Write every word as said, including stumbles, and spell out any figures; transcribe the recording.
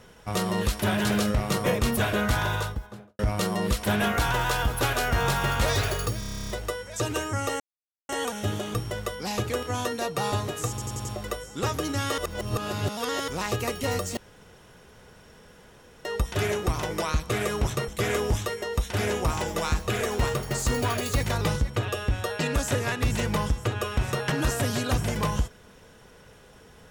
Turn around, baby, turn around. Turn around, turn around. Turn around like a roundabout. Love me now like I get you. Get it wow wow, get it wow, get it wow, get it wow wow, get it wow. So mommy check a lot. You know say I need it more. I know say you love me more.